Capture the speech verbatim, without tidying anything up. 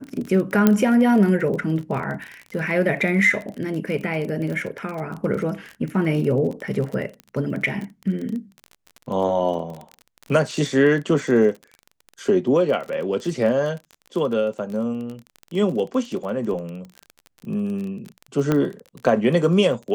就刚将将能揉成团儿，就还有点沾手，那你可以戴一个那个手套啊，或者说你放点油，它就会不那么粘。嗯。哦，那其实就是水多一点呗。我之前做的，反正因为我不喜欢那种，嗯，就是感觉那个面和